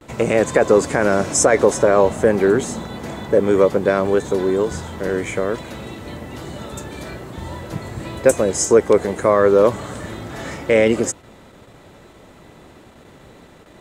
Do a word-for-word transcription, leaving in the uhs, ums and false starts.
And it's got those kind of cycle style fenders that move up and down with the wheels. Very sharp. Definitely a slick looking car though. And you can